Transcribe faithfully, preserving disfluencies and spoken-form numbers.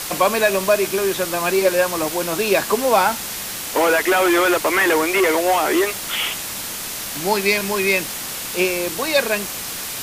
Pamela Lombari y Claudio Santamaría le damos los buenos días. ¿Cómo va? Hola Claudio, hola Pamela, buen día, ¿cómo va? ¿Bien? Muy bien, muy bien. Eh, voy a arrancar